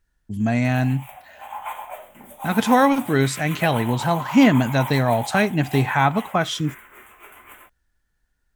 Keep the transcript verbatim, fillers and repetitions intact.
Man. Now, Katurah with Bruce and Kelly will tell him that they are all tight, and if they have a question